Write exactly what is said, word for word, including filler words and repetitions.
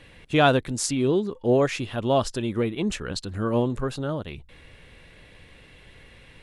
She either concealed or she had lost any great interest in her own personality.